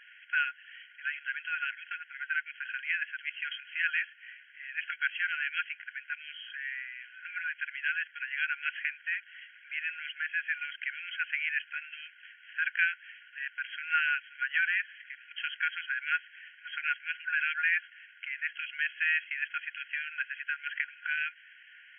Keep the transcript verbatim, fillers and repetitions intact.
El Ayuntamiento de Las Rozas, a través de la Consejería de Servicios Sociales, en esta ocasión además incrementamos eh, el número de terminales para llegar a más gente. Vienen los meses en los que vamos a seguir estando cerca de personas mayores, que en muchos casos además personas más vulnerables, que en estos meses y en esta situación necesitan más que nunca